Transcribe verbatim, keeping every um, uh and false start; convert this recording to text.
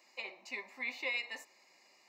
And to appreciate this